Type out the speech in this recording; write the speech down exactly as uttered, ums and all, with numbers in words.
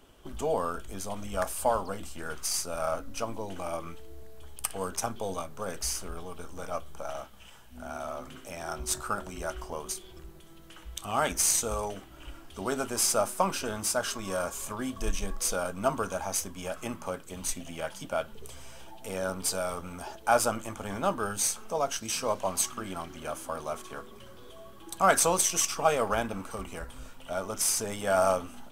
door is on the uh, far right here. It's uh, jungle um, or temple uh, bricks. They're a little bit lit up uh, um, and currently uh, closed. Alright, so the way that this uh, functions is actually a three-digit uh, number that has to be uh, input into the uh, keypad. And um, as I'm inputting the numbers, they'll actually show up on screen on the uh, far left here. Alright, so let's just try a random code here. Uh, let's say uh,